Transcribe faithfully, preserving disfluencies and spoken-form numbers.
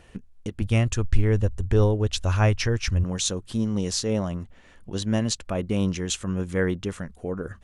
It began to appear that the bill which the High Churchmen were so keenly assailing was menaced by dangers from a very different quarter.